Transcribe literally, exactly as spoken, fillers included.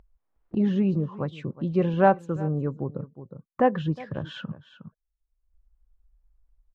И жизнь ухвачу, и держаться за нее буду. Так жить хорошо.